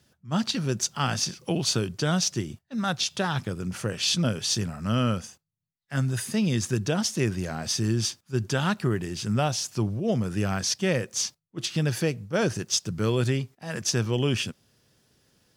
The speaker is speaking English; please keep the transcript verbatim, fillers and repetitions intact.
Much of its ice is also dusty and much darker than fresh snow seen on Earth. And the thing is, the dustier the ice is, the darker it is, and thus the warmer the ice gets, which can affect both its stability and its evolution.